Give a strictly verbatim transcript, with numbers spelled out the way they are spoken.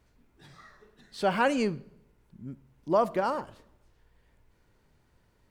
So how do you love God?